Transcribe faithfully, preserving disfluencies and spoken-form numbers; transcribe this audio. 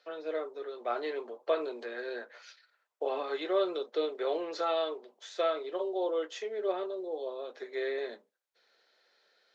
하는 사람들은 많이는 못 봤는데 와 이런 어떤 명상, 묵상 이런 거를 취미로 하는 거가 되게